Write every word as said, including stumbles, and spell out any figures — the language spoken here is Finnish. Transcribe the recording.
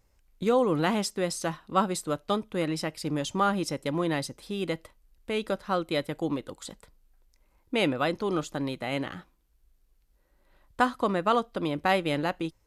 Joulun lähestyessä vahvistuvat tonttujen lisäksi myös maahiset ja muinaiset hiidet, peikot, haltijat ja kummitukset. Me emme vain tunnusta niitä enää. Tahkomme valottomien päivien läpi